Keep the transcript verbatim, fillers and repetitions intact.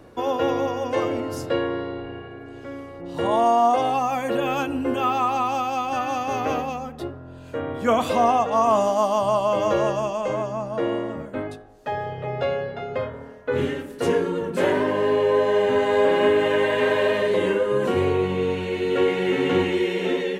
Harden not your heart. If today you hear